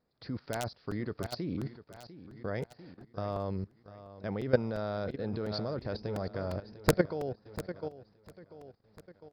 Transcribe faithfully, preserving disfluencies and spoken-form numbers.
too fast for you to perceive, right? Um, and we even, uh, in doing some other testing, like uh, typical, typical, typical, typical.